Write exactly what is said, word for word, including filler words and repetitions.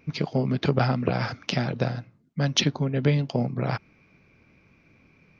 که قوم تو به هم رحم کردن، من چگونه به این قوم رحم